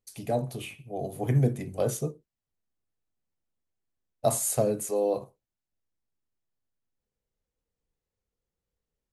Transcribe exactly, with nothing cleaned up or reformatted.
ist gigantisch. Wo, wohin mit ihm, weißt du? Das ist halt so.